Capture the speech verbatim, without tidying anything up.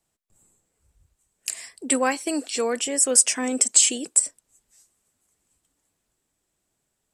Do I think Georges was trying to cheat?